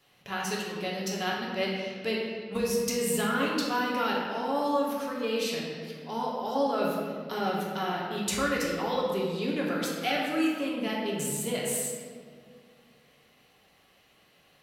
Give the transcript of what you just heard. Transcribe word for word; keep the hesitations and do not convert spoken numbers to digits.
passage, we'll get into that in a bit, but was designed by God. All of creation, all, all of, of uh, eternity, all of the universe, everything that exists